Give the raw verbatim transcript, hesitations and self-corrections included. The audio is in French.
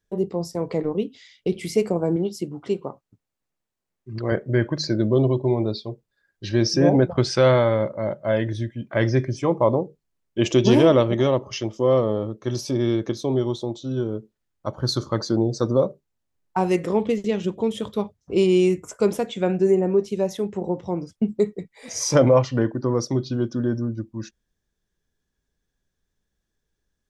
dépenser en calories et tu sais qu'en vingt minutes, c'est bouclé, quoi. Ouais, ben écoute, c'est de bonnes recommandations. Je vais essayer de Bon, mettre ça à, à, à exécu- à exécution, pardon, et je te dirai à ouais, la rigueur la prochaine fois euh, quels, c'est- quels sont mes ressentis euh, après ce fractionné. Ça te va? avec grand plaisir, je compte sur toi. Et comme ça, tu vas me donner la motivation pour reprendre. Ça marche. Ben écoute, on va se motiver tous les deux, du coup.